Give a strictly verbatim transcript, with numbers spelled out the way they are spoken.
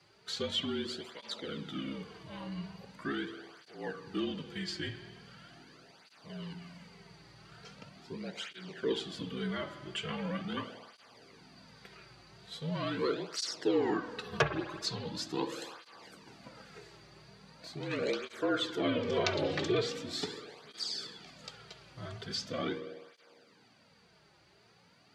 accessories if one's going to um, upgrade or build a P C. Um, so I'm actually in the process of doing that for the channel right now. So anyway, let's start and look at some of the stuff. So anyway, the first item that I have on the list is this anti-static